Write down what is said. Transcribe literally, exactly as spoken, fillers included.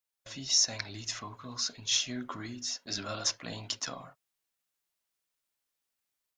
Duffy sang lead vocals and Sheer agreed, as well as playing guitar.